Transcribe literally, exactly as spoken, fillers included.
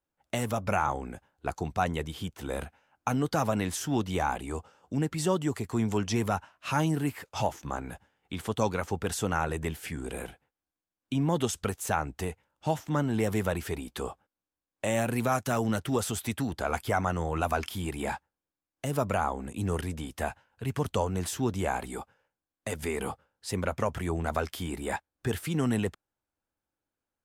Eva Braun, la compagna di Hitler, annotava nel suo diario un episodio che coinvolgeva Heinrich Hoffmann, il fotografo personale del Führer. In modo sprezzante, Hoffmann le aveva riferito: «È arrivata una tua sostituta, la chiamano la Valchiria». Eva Braun, inorridita, riportò nel suo diario: «È vero, sembra proprio una Valchiria, perfino nelle